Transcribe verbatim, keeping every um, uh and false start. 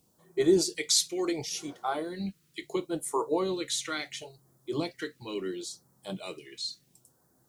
It is exporting sheet iron, equipment for oil extraction, electric motors, and others.